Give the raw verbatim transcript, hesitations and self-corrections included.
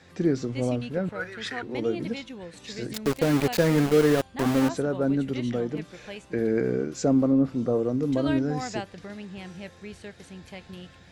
bitiriyorsun falan filan. Böyle bir şey olabilir. İşte, ben geçen gün böyle yaptığımda mesela ben ne durumdaydım? Ee, sen bana nasıl davrandın? Bana neden hissettin?